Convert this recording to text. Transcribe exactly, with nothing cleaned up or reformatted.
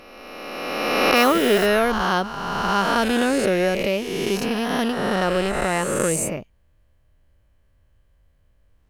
তেওঁ হৃদয়ৰ ভাৱ আবেদনৰ জৰিয়তে পৃথিৱীখনক বুজাবলৈ প্ৰয়াস কৰিছে।